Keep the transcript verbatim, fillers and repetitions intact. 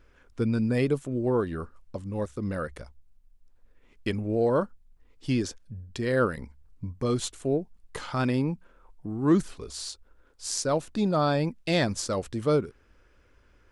than the native warrior of North America. In war, he is daring, boastful, cunning, ruthless, self-denying, and self-devoted.